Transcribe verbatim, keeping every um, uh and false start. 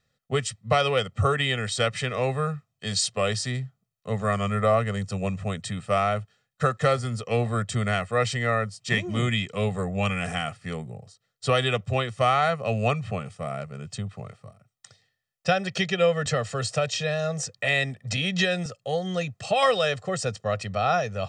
Which, by the way, the Purdy interception over is spicy over on Underdog. I think it's a one point two five. Kirk Cousins over two and a half rushing yards. Jake Ooh. Moody over one and a half field goals. So I did a point five, a one point five, and a two point five. Time to kick it over to our first touchdowns and D-Gen's only parlay. Of course, that's brought to you by the